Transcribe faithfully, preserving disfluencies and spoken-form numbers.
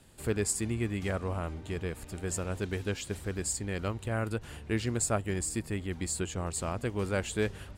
فلسطینی دیگر رو هم گرفت. وزارت بهداشت فلسطین اعلام کرد رژیم صهیونیستی طی بیست و چهار ساعت گذشته